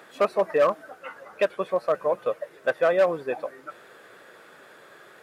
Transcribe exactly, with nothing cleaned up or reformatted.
soixante et un quatre cent cinquante La Ferrière-aux-Étangs